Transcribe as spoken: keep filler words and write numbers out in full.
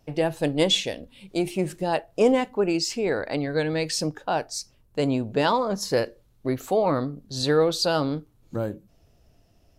Definition, if you've got inequities here and you're going to make some cuts, then you balance it, reform, zero sum. Right.